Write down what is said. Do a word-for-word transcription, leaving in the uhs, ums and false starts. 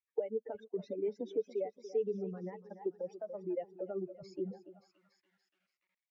Qüent que els consellers associats siguin nomenats a proposta del director de l'oficina.